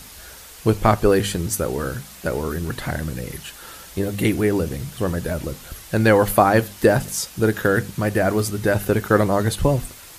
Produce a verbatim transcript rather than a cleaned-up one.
with populations that were that were in retirement age. You know, gateway living is where my dad lived. And there were five deaths that occurred. My dad was the death that occurred on August twelfth.